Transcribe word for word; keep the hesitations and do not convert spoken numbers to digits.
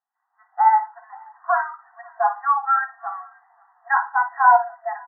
Just add some mixed fruit with some yogurt, some nuts on top instead of